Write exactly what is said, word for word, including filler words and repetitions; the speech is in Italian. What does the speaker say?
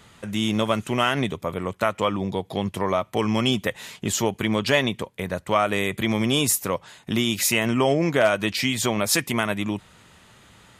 di novantuno anni dopo aver lottato a lungo contro la polmonite. Il suo primogenito ed attuale primo ministro Lee Hsien-loong ha deciso una settimana di lutto